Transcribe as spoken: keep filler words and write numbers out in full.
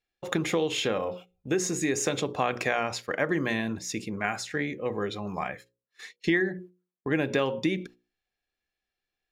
Self-Control Show. This is the essential podcast for every man seeking mastery over his own life. Here, we're going to delve deep